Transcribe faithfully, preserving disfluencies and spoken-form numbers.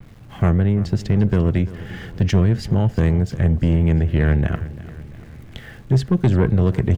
harmony and sustainability, the joy of small things, and being in the here and now. This book is written to look at the